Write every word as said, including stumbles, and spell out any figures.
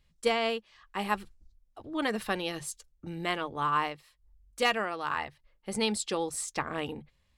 day. I have one of the funniest men alive, dead or alive. His name's Joel Stein.